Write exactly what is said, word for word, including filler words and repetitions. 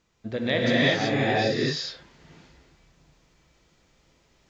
The next piece is